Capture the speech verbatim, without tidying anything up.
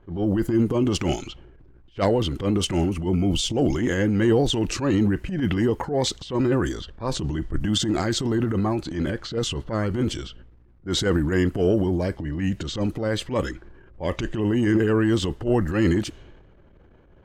within thunderstorms. Showers and thunderstorms will move slowly and may also train repeatedly across some areas, possibly producing isolated amounts in excess of five inches. This heavy rainfall will likely lead to some flash flooding, particularly in areas of poor drainage